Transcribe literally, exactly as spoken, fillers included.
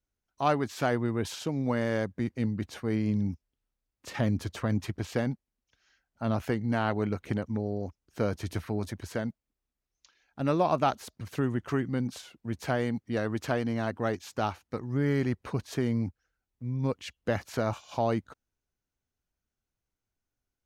I would say we were somewhere be in between ten to twenty percent. And I think now we're looking at more thirty to forty percent. And a lot of that's through recruitment, retain, you know, retaining our great staff, but really putting much better high